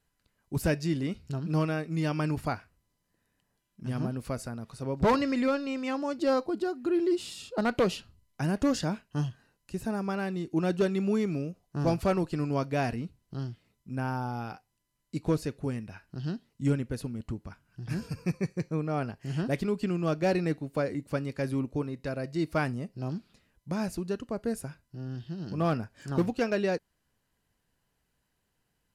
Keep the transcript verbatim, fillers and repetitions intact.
usajili naona ni ya manufaa. Ni ya uh-huh. manufaa sana kwa sababu pauni milioni mia moja kwa Jack Grealish anatosha. Anatosha? Uh-huh. Kisa na maana ni unajua ni muhimu uh-huh. kwa mfano ukinunua gari uh-huh. na ikose kwenda. Hiyo uh-huh. ni pesa umetupa. Uh-huh. Unaona? Uh-huh. Lakini ukinunua gari na ikufanyie kazi ulikuwa unatarajia ifanye, naam, basi hujatupa pesa. Uh-huh. Unaona? Kwa hivyo ukiangalia